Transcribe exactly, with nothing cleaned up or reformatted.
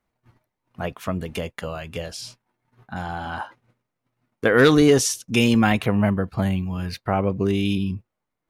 like from the get-go, I guess. Uh, the earliest game I can remember playing was probably